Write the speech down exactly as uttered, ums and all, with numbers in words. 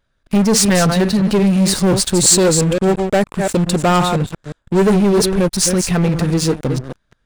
He dismounted, and giving his horse to his servant, walked back with them to Barton, whither he was purposely coming to visit them.